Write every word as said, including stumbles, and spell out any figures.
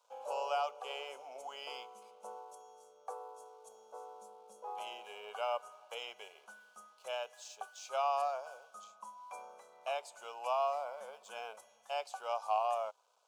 Pull-out game week. Beat it up, baby. Catch a charge. Extra large and extra hard.